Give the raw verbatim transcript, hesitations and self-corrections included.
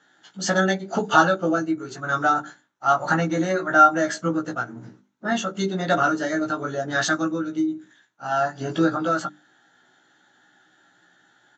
সেখানে নাকি খুব ভালো প্রবাল দ্বীপ রয়েছে, মানে আমরা ওখানে গেলে ওটা আমরা এক্সপ্লোর করতে পারবো। মানে সত্যি তুমি একটা ভালো জায়গার কথা বললে, আমি আশা করবো যদি আহ যেহেতু এখন তো